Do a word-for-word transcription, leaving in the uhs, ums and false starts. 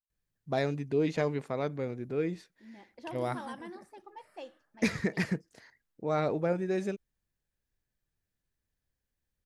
Baião de dois, já ouviu falar do baião de dois? Não, já Que é o, ouvi falar, ar... mas não sei como é feito. Mas enfim. o, ar- o baião de dois ele